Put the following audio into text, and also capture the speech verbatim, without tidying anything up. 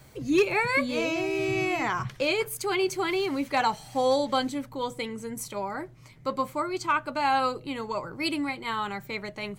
year. Yeah. It's twenty twenty, and we've got a whole bunch of cool things in store. But before we talk about, you know, what we're reading right now and our favorite things,